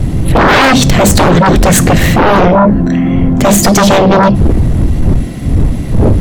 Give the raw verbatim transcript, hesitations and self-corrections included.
Vielleicht hast du auch noch das Gefühl, dass du dich ein wenig